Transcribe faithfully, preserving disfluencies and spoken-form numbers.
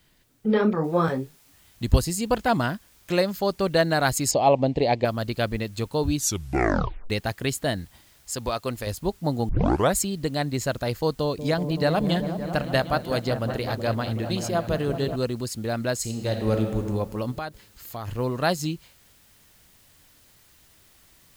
Number one. Di posisi pertama, klaim foto dan narasi soal Menteri Agama di Kabinet Jokowi sebuah Deta Kristen. Sebuah akun Facebook mengunggah narasi dengan disertai foto yang di dalamnya terdapat wajah Menteri Agama Indonesia periode dua ribu sembilan belas hingga dua ribu dua puluh empat, Fahrul Razi,